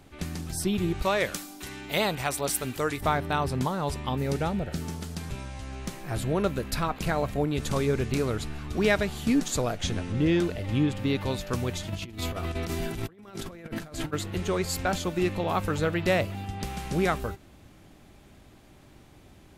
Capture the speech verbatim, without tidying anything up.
C D player, and has less than thirty-five thousand miles on the odometer. As one of the top California Toyota dealers, we have a huge selection of new and used vehicles from which to choose from. Fremont Toyota customers enjoy special vehicle offers every day. We offer